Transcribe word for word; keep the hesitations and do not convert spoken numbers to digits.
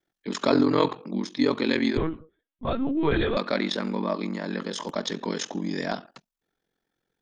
Euskaldunok guztiok elebidun, badugu elebakar izango bagina legez jokatzeko eskubidea?